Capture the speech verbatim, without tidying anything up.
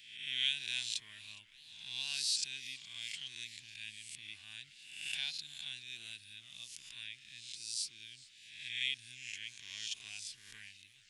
He ran down to our help, and while I steadied my trembling companion from behind, the captain kindly led him up the plank into the saloon and made him drink a large glass of brandy.